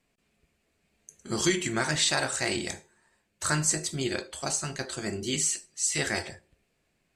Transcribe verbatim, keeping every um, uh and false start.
Rue du Maréchal Reille, trente-sept mille trois cent quatre-vingt-dix Cérel